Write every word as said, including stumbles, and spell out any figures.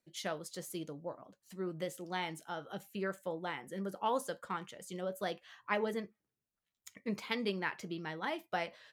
chose to see the world through this lens of a fearful lens, and was all subconscious. You know, it's like I wasn't intending that to be my life, but